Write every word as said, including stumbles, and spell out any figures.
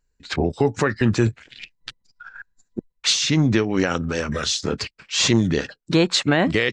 Hukuk fakültesi. Şimdi uyanmaya başladık. Şimdi. Geç mi? Geç.